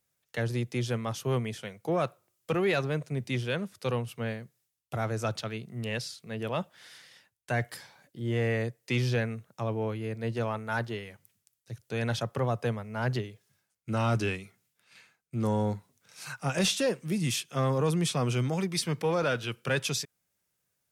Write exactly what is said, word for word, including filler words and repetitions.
Každý týždeň má svoju myšlienku a prvý adventný týždeň, v ktorom sme práve začali dnes, nedeľa, tak je týždeň, alebo je nedeľa nádeje. Tak to je naša prvá téma, nádej. Nádej. No a ešte, vidíš, rozmýšľam, že mohli by sme povedať, že prečo si